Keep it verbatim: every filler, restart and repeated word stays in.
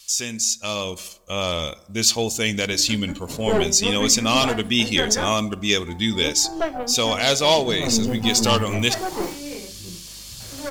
sense of uh, this whole thing that is human performance. You know, it's an honor to be here. It's an honor to be able to do this. So as always, as we get started on this,